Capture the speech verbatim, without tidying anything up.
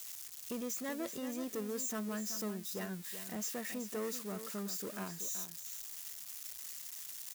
It is never easy to lose someone so young, especially those who are close to us.